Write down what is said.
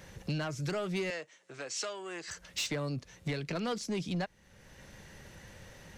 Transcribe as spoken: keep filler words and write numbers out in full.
Na zdrowie wesołych świąt wielkanocnych i na